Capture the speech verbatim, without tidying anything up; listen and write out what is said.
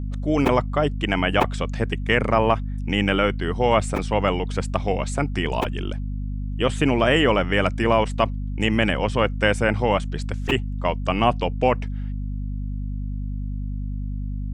kuunnella kaikki nämä jaksot heti kerralla, niin ne löytyy H S N-sovelluksesta H S N-tilaajille. Jos sinulla ei ole vielä tilausta, niin mene osoitteeseen h s piste f i kautta natopod